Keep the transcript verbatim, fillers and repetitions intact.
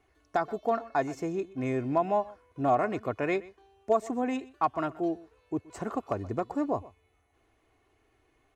ताकू कौन आज से ही निर्मम नर निकटरे पशु भली आपना को उत्सर्ग कर देबा हेबो।